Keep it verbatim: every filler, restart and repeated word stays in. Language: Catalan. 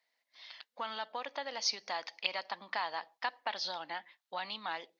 Quan la porta de la ciutat era tancada, cap persona o animal